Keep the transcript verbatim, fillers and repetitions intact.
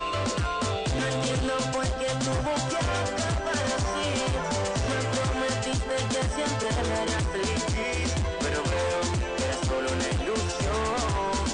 No entiendo por qué tuvo que acabar así. Me prometiste que siempre me harías feliz, pero veo que es solo una ilusión.